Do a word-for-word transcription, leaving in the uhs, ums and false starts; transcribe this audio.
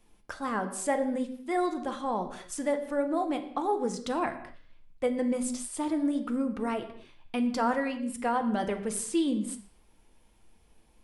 Clouds suddenly filled the hall so that for a moment all was dark. Then the mist suddenly grew bright, and Dottering's godmother was seen